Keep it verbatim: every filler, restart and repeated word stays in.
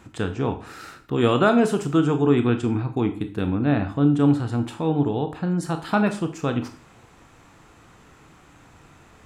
붙자죠. 또 여당에서 주도적으로 이걸 지금 하고 있기 때문에 헌정사상 처음으로 판사 탄핵 소추안이